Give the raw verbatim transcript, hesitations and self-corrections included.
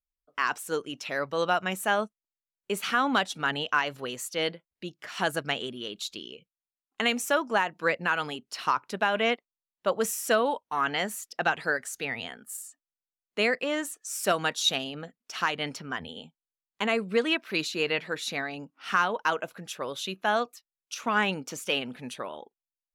absolutely terrible about myself is how much money I've wasted because of my A D H D. And I'm so glad Britt not only talked about it, but was so honest about her experience. There is so much shame tied into money. And I really appreciated her sharing how out of control she felt trying to stay in control.